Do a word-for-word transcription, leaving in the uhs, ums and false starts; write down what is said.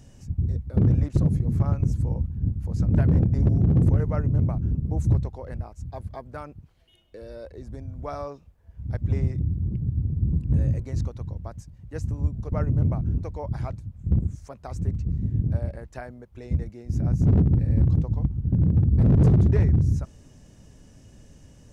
on the lips of your fans for for some time, and they will forever remember both Kotoko and Hearts. I've I've done. Uh, it's been while I play uh, against Kotoko, but just to remember Kotoko, I had fantastic uh, time playing against us, uh, Kotoko, and so today. Some